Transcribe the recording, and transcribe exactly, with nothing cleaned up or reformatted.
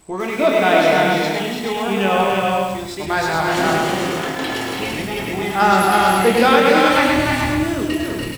We're going to get nice, you know, um, the God